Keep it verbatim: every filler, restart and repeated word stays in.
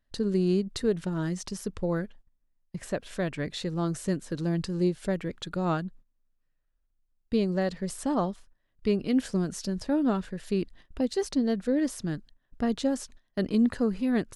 To lead, to advise, to support. Except Frederick, she long since had learned to leave Frederick to God. Being led herself, being influenced and thrown off her feet by just an advertisement, by just an incoherent